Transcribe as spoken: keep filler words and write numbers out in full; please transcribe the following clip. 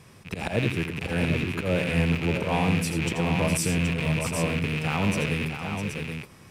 they had, if you're comparing Luka and LeBron to Jalen Brunson and Karl-Anthony Towns, I think Towns, I think